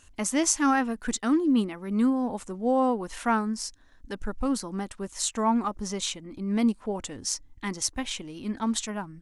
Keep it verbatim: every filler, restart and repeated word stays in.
As this, however, could only mean a renewal of the war with France, the proposal met with strong opposition in many quarters, and especially in Amsterdam.